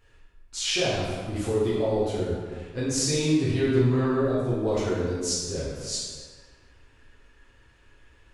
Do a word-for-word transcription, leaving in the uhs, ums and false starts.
chaff before the altar, and seemed to hear the murmur of the water in its depths.